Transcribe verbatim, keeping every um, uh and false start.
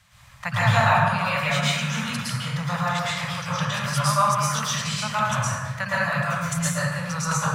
Takie laki pojawia się już w lipcu, kiedy wartość takiego rzeczy wzrosła o blisko trzydzieści dwa procent. Ten rekord niestety nie został